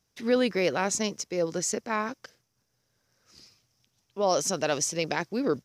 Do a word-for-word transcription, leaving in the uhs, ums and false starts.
really great last night to be able to sit back. Well, it's not that I was sitting back. We were